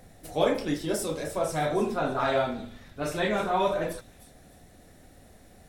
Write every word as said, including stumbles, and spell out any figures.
Freundliches und etwas herunterleiern, das länger dauert als